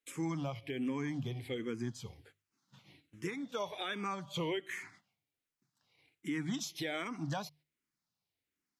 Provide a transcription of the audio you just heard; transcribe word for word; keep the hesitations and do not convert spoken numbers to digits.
fuhr nach der neuen Genfer Übersetzung. Denkt doch einmal zurück. Ihr wisst ja, dass